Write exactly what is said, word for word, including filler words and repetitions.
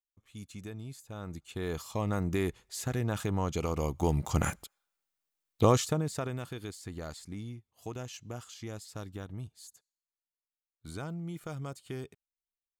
پیچیده نیستند که خواننده سرنخ ماجرا را گم کند. داشتن سرنخ قصه اصلی خودش بخشی از سرگرمی است. زن می‌فهمد که